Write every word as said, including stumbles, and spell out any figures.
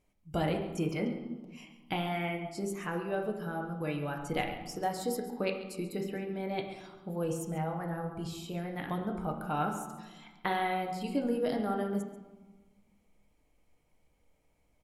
but it didn't, and just how you overcome where you are today. So that's just a quick two to three minute voicemail, and I will be sharing that on the podcast, and you can leave it anonymous